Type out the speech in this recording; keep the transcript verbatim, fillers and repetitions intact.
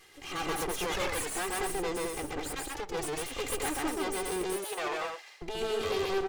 habits, habits, expressiveness, and perceptiveness, expressiveness, you know, being